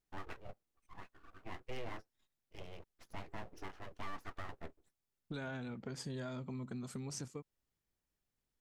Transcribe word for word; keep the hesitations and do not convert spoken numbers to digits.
Claro, pero sí, ya como que nos fuimos, se fue